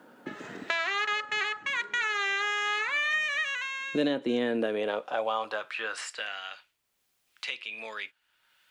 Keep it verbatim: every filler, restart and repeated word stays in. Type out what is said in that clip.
Then at the end, I mean, I, I wound up just uh, taking more